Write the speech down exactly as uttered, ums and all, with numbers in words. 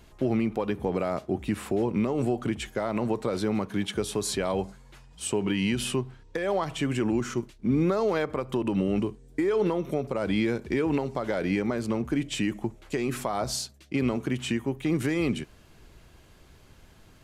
Por mim podem cobrar o que for, não vou criticar, não vou trazer uma crítica social sobre isso. É um artigo de luxo, não é para todo mundo. Eu não compraria, eu não pagaria, mas não critico quem faz e não critico quem vende.